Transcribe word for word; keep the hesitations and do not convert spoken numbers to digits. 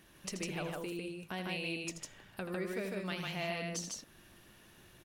to be healthy. I need a roof over my head.